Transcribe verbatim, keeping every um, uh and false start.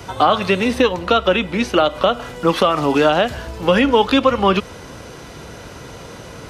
आगजनी से उनका करीब बीस लाख का नुकसान हो गया है। वहीं मौके पर मौजूद